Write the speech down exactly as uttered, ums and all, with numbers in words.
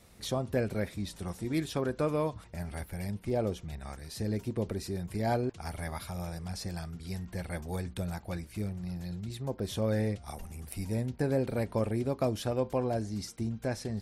ante el registro civil, sobre todo en referencia a los menores. El equipo presidencial ha rebajado además el ambiente revuelto en la coalición y en el mismo P S O E a un incidente del recorrido causado por las distintas